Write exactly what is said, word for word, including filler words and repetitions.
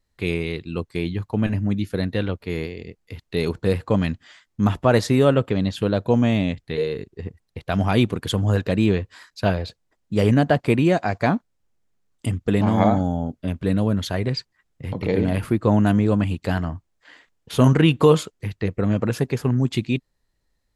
que lo que ellos comen es muy diferente a lo que este, ustedes comen. Más parecido a lo que Venezuela come, este, eh, estamos ahí porque somos del Caribe, ¿sabes? Y hay una taquería acá en Ajá, pleno, en pleno Buenos Aires, ok. este, que una vez fui con un amigo mexicano. Son ricos, este, pero me parece que son muy chiquitos